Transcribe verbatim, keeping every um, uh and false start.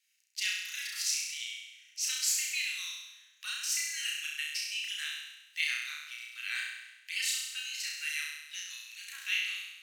जोबोद खुसिदि सावस्रि मिरुआव बांसिन रोंमोन्दांथिनि गोनां देहा फाहामगिरिफोरा बे सप्तानि जोबनायाव लोगो हमनो थाखाय दं।